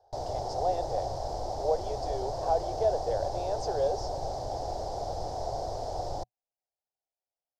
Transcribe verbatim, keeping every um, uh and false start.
King's Landing. What do you do? How do you get it there? And the answer is